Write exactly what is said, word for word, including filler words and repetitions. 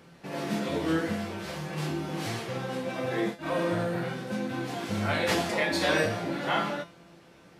Over. Okay, over. Alright, tension. Huh?